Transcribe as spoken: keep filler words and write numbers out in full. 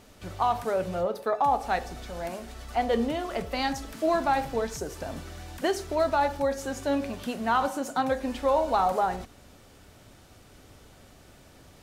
off-road modes for all types of terrain, and a new advanced four by four system. This four by four system can keep novices under control while allowing